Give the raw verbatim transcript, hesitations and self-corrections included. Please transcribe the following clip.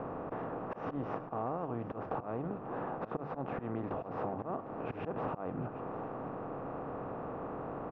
six A rue d'Ostheim, soixante-huit mille trois cent vingt Gebsheim.